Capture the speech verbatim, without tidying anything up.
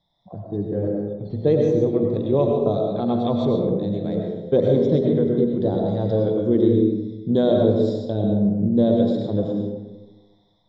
I did, uh, I did David said I wouldn't put you off, but, and I'm, I'm sure I wouldn't anyway, but he was taking other people down. He had a really nervous, um, nervous kind of